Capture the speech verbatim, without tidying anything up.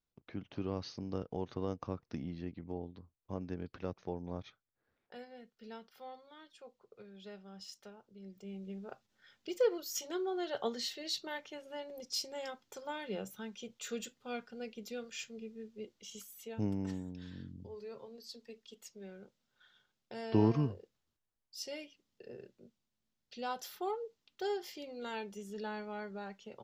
kültürü aslında ortadan kalktı iyice gibi oldu. Pandemi, platformlar. Evet, platformlar çok e, revaçta bildiğin gibi. Bir de bu sinemaları alışveriş merkezlerinin içine yaptılar ya, sanki çocuk parkına gidiyormuşum gibi bir hissiyat Hmm, oluyor. Onun için pek gitmiyorum. Ee, doğru. şey, e, platformda filmler, diziler var belki.